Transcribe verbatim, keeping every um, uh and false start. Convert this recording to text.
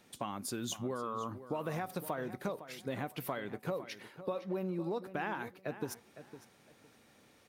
responses were, well, they have to fire the coach. They have to fire the coach. But when you look back at this